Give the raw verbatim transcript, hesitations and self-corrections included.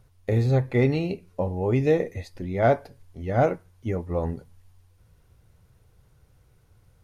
És aqueni ovoide, estriat, llarg i oblong.